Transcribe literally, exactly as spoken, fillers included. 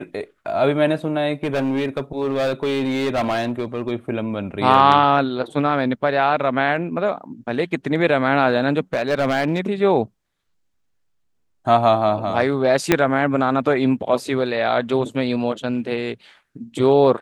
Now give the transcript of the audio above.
ए- अभी मैंने सुना है कि रणवीर कपूर वाला कोई ये रामायण के ऊपर कोई फिल्म बन रही है अभी। हाँ ल- सुना मैंने, पर यार रामायण मतलब भले कितनी भी रामायण आ जाए ना, जो पहले रामायण नहीं थी जो, हाँ हाँ हाँ हाँ। भाई वैसी रामायण बनाना तो इम्पॉसिबल है यार। जो उसमें इमोशन थे, जो